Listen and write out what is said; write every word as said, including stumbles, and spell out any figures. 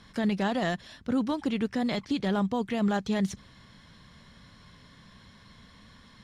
negara berhubung kedudukan atlet dalam program latihan